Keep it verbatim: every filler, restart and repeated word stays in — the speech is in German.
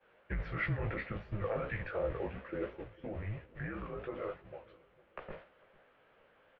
Inzwischen unterstützen alle digitalen Audioplayer von Sony mehrere Dateiformate.